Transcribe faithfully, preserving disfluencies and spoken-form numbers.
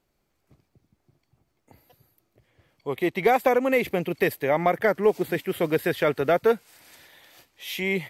Ok, tiga asta rămâne aici pentru teste. Am marcat locul să știu să o găsesc și altă dată. Și